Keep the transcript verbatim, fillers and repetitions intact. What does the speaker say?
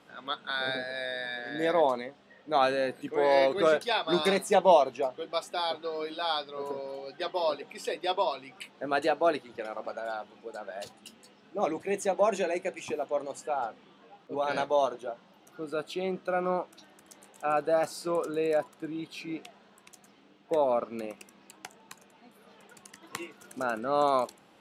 Ma, eh... Nerone? No, è tipo come, come si chiama? Lucrezia Borgia. Quel bastardo, il ladro, Diabolic. Chi sei? Diabolic? Eh, ma Diabolic che è una roba da, da vecchio. No, Lucrezia Borgia, lei capisce la pornostar. Luana okay. Borgia. Cosa c'entrano adesso le attrici porne? Ma no,